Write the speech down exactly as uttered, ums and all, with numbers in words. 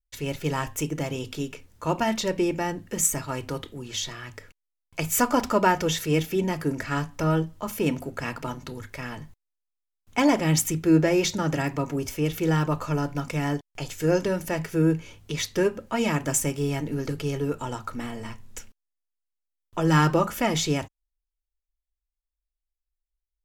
Férfi látszik derékig, kabát zsebében összehajtott újság. Egy szakadkabátos férfi nekünk háttal a fémkukákban turkál. Elegáns cipőbe és nadrágba bújt férfi lábak haladnak el egy földön fekvő és több a járdaszegélyen üldögélő alak mellett. A lábak felsiet